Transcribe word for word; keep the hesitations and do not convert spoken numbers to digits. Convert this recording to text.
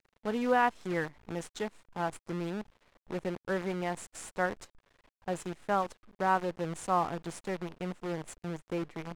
"What are you at here, Mischief?" asked Denis, with an Irving-esque start, as he felt rather than saw a disturbing influence in his daydream.